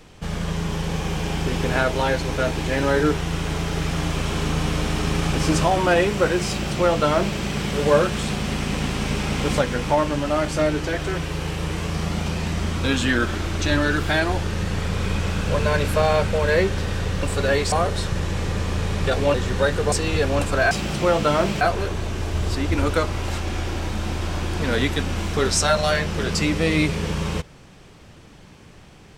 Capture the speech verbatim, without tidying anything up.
You can have lights without the generator. This is homemade, but it's, it's well done. It works. Looks like a carbon monoxide detector. There's your generator panel. one ninety-five point eight. One for the A C box. Got one is your breaker box and one for the it's well done outlet. So you can hook up. You know, you could put a satellite, put a T V.